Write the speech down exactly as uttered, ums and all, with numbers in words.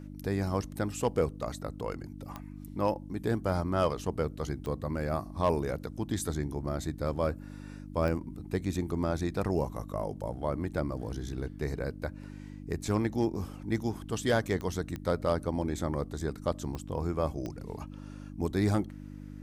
teidän olisi pitänyt sopeuttaa sitä toimintaa. No, mitenpähän mä sopeuttaisin tuota meidän hallia, että kutistasinko mä sitä vai, vai tekisinkö mä siitä ruokakaupan vai mitä mä voisin sille tehdä, että että se on niinku, niinku tuossa jääkiekossakin taitaa aika moni sanoa, että sieltä katsomusta on hyvä huudella. Mutta ihan